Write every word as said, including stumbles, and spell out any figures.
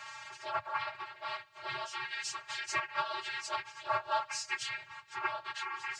Technologies like Roblox, Stitching, for all the tools